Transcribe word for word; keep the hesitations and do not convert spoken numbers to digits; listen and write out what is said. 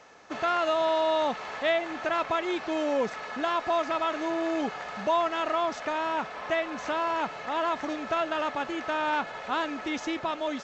Entra Pericos, la posa Verdú, bona rosca, tensa, a la frontal de la petita, anticipa Moisés.